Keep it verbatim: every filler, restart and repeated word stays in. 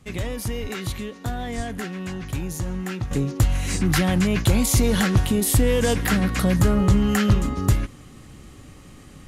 कैसे इश्क आया दिल की ज़मीं पे, जाने कैसे हल्के से रखा कदम।